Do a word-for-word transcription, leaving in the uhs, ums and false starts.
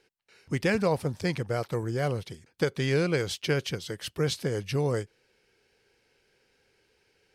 We don't often think about the reality that the earliest churches expressed their joy